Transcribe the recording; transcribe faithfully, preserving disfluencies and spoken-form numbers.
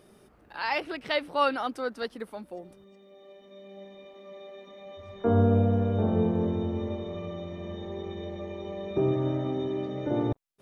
Eigenlijk geef gewoon een antwoord wat je ervan vond.